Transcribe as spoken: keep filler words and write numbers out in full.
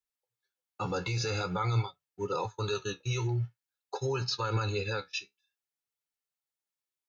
Aber dieser Herr Bangemann wurde auch von der Regierung Kohl zweimal hierher geschickt.